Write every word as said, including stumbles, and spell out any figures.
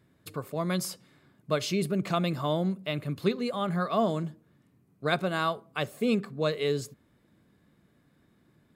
performance, but she's been coming home and completely on her own, repping out, I think, what is